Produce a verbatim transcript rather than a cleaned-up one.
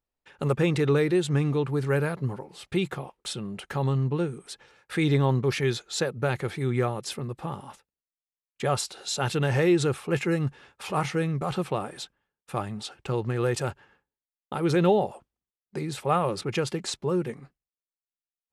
and the painted ladies mingled with red admirals, peacocks, and common blues, feeding on bushes set back a few yards from the path. Just sat in a haze of flittering, fluttering butterflies, Fiennes told me later. I was in awe. These flowers were just exploding.